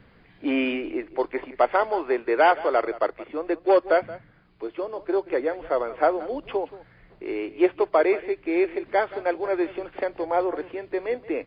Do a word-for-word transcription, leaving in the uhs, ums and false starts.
Y porque si pasamos del dedazo a la repartición de cuotas, pues yo no creo que hayamos avanzado mucho. Eh, y esto parece que es el caso en algunas decisiones que se han tomado recientemente.